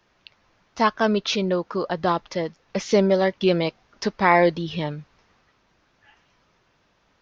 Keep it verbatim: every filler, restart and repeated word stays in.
Taka Michinoku adopted a similar gimmick to parody him.